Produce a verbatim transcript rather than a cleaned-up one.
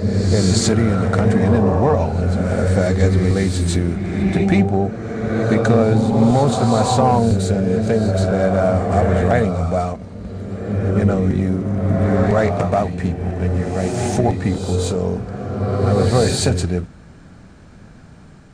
in the city, in the country, and in the world, as a matter of fact, as it relates to, to people, because most of my songs and the things that uh, I was writing about, you know, you, you write about people and you write for people, so I was very sensitive